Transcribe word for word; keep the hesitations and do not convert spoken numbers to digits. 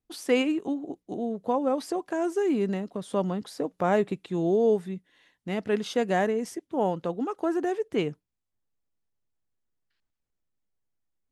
Não sei o, o, qual é o seu caso aí, né? Com a sua mãe, com o seu pai, o que que houve, né? Para eles chegarem a esse ponto. Alguma coisa deve ter.